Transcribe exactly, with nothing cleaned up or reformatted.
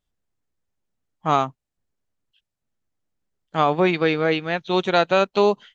हाँ हाँ, वही वही वही मैं सोच रहा था। तो